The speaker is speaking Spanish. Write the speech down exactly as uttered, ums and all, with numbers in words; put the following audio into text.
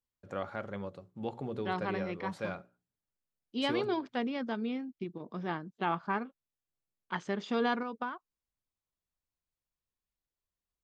trabajar remoto? ¿Vos cómo te trabajar gustaría? desde O casa. sea, Y a si mí vos... me gustaría también, tipo, o sea, trabajar, hacer yo la ropa